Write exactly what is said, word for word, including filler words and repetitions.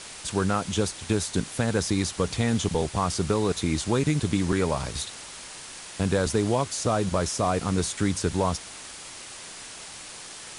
were not just distant fantasies but tangible possibilities waiting to be realized. And as they walked side by side on the streets of Los